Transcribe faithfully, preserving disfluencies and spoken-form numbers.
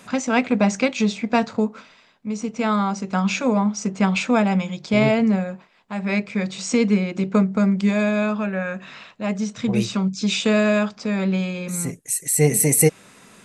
Après, c'est vrai que le basket, je suis pas trop. Mais c'était un, c'était un show, hein. C'était un show à Oui, l'américaine, euh, avec, euh, tu sais, des, des pom-pom girls, euh, la oui. distribution de t-shirts, euh, les... C'est, c'est, c'est, c'est